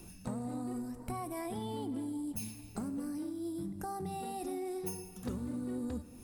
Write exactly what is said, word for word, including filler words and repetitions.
お互いに思い込める